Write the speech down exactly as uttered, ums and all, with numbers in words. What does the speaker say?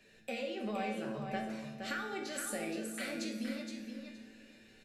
E voz alta. How would you say adivinha?